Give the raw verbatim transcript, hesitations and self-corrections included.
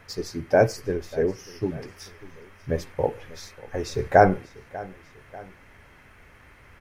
necessitats dels seus súbdits més pobres, aixecant